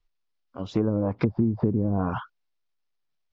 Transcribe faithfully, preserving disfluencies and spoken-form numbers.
No, sí, la verdad es que sí, sería,